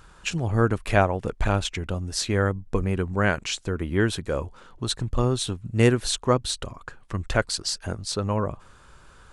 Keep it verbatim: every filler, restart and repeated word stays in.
The original herd of cattle that pastured on the Sierra Bonita Ranch thirty years ago was composed of native scrub stock from Texas and Sonora.